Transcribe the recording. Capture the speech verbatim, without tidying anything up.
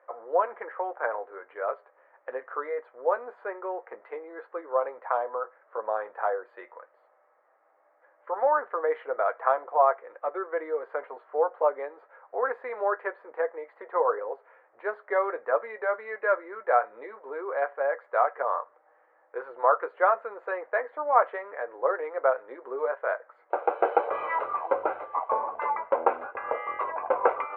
one control panel to adjust, and it creates one single continuously running timer for my entire sequence. For more information about Time Clock and other Video Essentials four plugins, or to see more tips and techniques tutorials, just go to w w w dot new blue f x dot com. This is Marcus Johnson saying thanks for watching and learning about New Blue F X.